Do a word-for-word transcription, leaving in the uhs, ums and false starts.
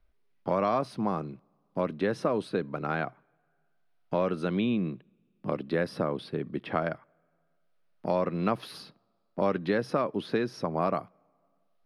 اور آسمان اور جیسا اسے بنایا، اور زمین اور جیسا اسے بچھایا، اور نفس اور جیسا اسے سنوارا،